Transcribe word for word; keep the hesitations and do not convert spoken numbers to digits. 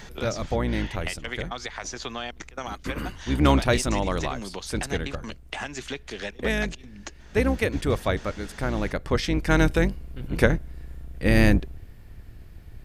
a boy named Tyson. Okay? We've known Tyson all our lives since kindergarten. And they don't get into a fight, but it's kind of like a pushing kind of thing. Mm-hmm. Okay, and